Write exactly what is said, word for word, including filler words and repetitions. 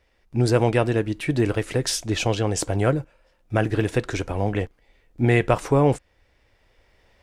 Nous avons gardé l'habitude et le réflexe d'échanger en espagnol, malgré le fait que je parle anglais. Mais parfois, on